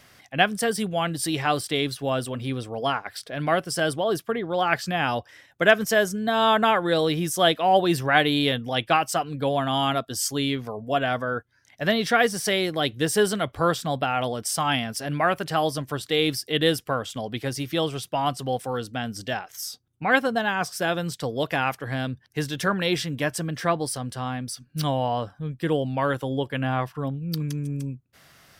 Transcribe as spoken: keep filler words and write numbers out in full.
And Evan says he wanted to see how Staves was when he was relaxed. And Martha says, well, he's pretty relaxed now. But Evan says, no, not really. He's like always ready and like got something going on up his sleeve or whatever. And then he tries to say like, this isn't a personal battle, it's science. And Martha tells him for Staves, it is personal because he feels responsible for his men's deaths. Martha then asks Evans to look after him. His determination gets him in trouble sometimes. Aw, good old Martha looking after him.